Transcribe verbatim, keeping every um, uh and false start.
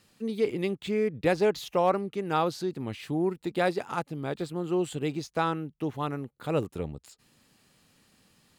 یہِ اِننٛگ چھِ 'dessert storm' کہِ ناوٕ سۭتۍ مشہوٗر تِکیٛازِ اَتھ میچَس منٛز اوس ریگِستان طوٗفانَن خلل ترٛٲومٕژ۔